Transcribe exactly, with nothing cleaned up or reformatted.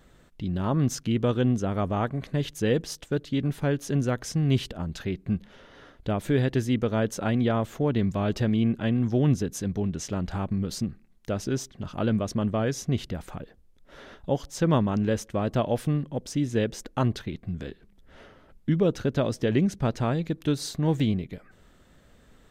Die Namensgeberin Sarah Wagenknecht selbst wird jedenfalls in Sachsen nicht antreten. Dafür hätte sie bereits ein Jahr vor dem Wahltermin einen Wohnsitz im Bundesland haben müssen. Das ist, nach allem, was man weiß, nicht der Fall. Auch Zimmermann lässt weiter offen, ob sie selbst antreten will. Übertritte aus der Linkspartei gibt es nur wenige.